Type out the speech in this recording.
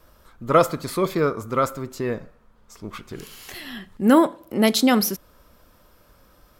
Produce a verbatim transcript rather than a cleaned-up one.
Здравствуйте, Софья. Здравствуйте, слушатели. Ну, начнем с